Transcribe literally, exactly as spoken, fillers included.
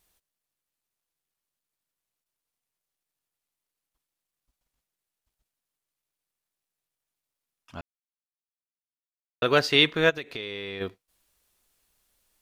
Algo así, fíjate que